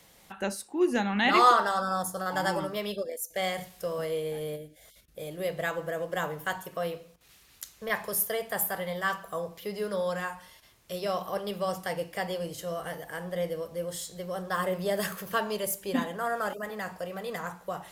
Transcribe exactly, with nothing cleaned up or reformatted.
Scusa, non eri tu? No, no, no, no, sono andata con un Ah, mio amico che è esperto e, e lui è bravo, bravo, bravo. Infatti poi mi ha costretta a stare nell'acqua un- più di un'ora e io ogni volta che cadevo dicevo, "A- Andrea, devo, devo sc- devo andare via da qui, fammi respirare. No, no, no, rimani in acqua, rimani in acqua.